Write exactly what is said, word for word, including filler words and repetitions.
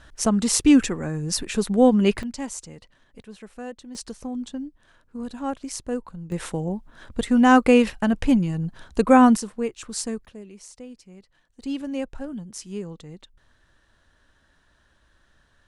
Some dispute arose, which was warmly contested. It was referred to Mister Thornton, who had hardly spoken before, but who now gave an opinion, the grounds of which were so clearly stated that even the opponents yielded.